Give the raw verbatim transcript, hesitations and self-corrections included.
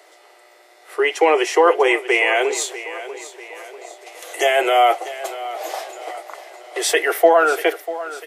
for each one of the shortwave bands. Then uh, you set your four hundred fifty